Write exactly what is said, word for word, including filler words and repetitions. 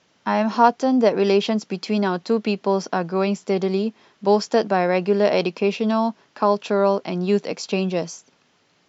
I am heartened that relations between our two peoples are growing steadily bolstered by regular educational cultural and youth exchanges